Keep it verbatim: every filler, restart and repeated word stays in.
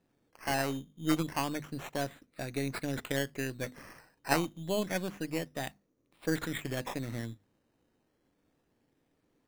I, reading comics and stuff, uh, getting to know his character, but I won't ever forget that first introduction to him.